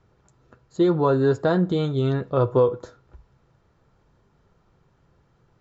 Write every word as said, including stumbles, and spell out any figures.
She was standing in a boat.